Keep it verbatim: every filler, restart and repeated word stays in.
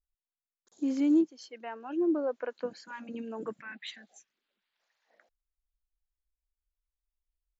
Извините себя, можно было про то с вами немного пообщаться?